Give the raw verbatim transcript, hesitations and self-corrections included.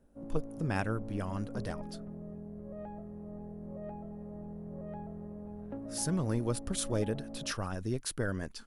put the matter beyond a doubt. Semele was persuaded to try the experiment.